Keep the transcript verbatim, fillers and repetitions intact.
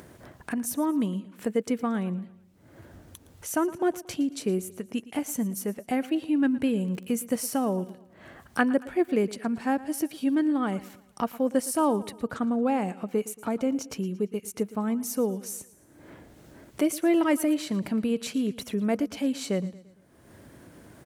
and Swami for the divine. Sant Mat teaches that the essence of every human being is the soul, and the privilege and purpose of human life are for the soul to become aware of its identity with its divine source. This realization can be achieved through meditation.